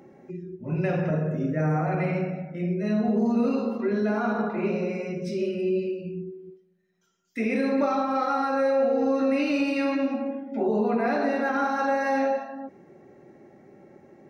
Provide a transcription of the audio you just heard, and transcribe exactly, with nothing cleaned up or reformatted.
உன்னை பத்தி தானே இந்த ஊரு ஃபுல்லா பேச்சு. திரும்பாத ஊர் நீயும் போனதுனால